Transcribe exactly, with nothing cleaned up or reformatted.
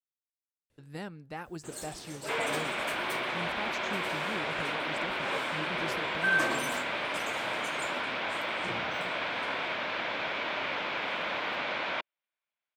For them, that was the best years of their life. And if that's true for you, okay, what was different? Maybe just their brain was